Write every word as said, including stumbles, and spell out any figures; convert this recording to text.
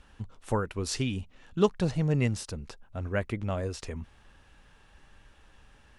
for it was he, looked at him an instant and recognized him.